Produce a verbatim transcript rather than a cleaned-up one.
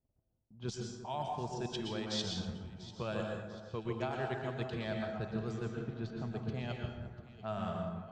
just this awful situation, but but we got her to come to camp. I said, Listen, if you could just come to camp. Um,